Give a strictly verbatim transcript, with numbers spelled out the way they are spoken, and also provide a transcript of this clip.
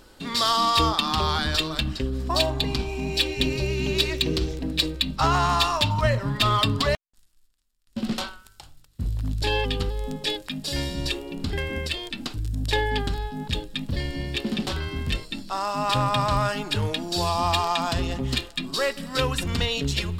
Smile for me. I'll wear my red. I know why red rose made you